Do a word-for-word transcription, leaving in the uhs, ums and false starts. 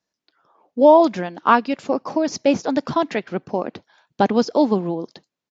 Waldron argued for a course based on the contract report, but was overruled.